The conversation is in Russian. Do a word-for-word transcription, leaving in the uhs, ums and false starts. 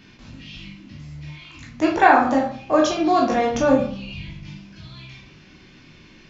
ты правда очень бодрая джой